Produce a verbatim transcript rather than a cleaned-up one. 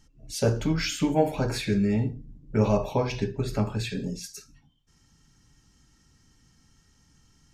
Sa touche souvent fractionnée le rapproche des post-impressionnistes.